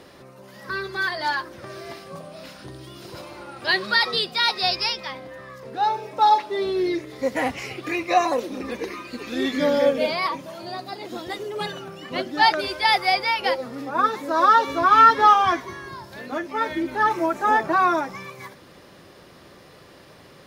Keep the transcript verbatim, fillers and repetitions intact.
आम्हाला गणपतीचा जय जयकार. गणपती ट्रिगर ट्रिगर गणपतीचा जय जयकार. गणपतीचा मोठा ठाट.